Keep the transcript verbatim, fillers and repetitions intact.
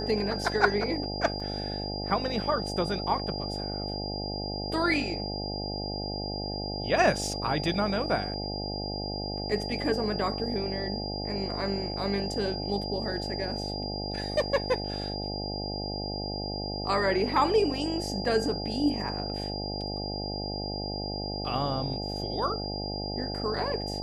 thinking of scurvy. How many hearts does an octopus have? Three. Yes, I did not know that. It's because I'm a Doctor Who nerd, and I'm I'm into multiple hearts, I guess. Alrighty, how many wings does a bee have? Um, four? You're correct.